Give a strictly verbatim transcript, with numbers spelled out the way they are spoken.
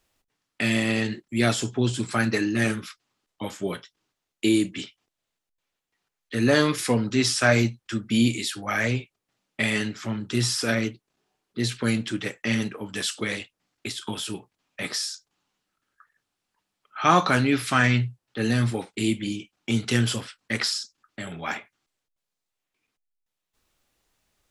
And we are supposed to find the length of what? A B. The length from this side to B is Y, and from this side, this point to the end of the square is also X. How can you find the length of A B in terms of X and Y?